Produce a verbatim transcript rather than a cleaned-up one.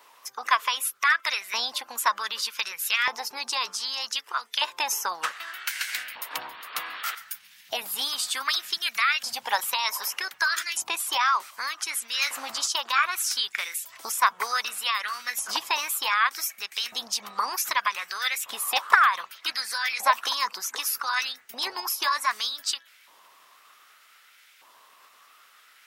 O café está presente com sabores diferenciados no dia a dia de qualquer pessoa. Existe uma infinidade de processos que o tornam especial antes mesmo de chegar às xícaras. Os sabores e aromas diferenciados dependem de mãos trabalhadoras que separam e dos olhos atentos que escolhem minuciosamente